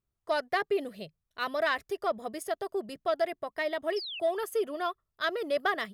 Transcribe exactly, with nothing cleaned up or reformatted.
କଦାପି ନୁହେଁ! ଆମର ଆର୍ଥିକ ଭବିଷ୍ୟତକୁ ବିପଦରେ ପକାଇଲା ଭଳି କୌଣସି ଋଣ ଆମେ ନେବା ନାହିଁ।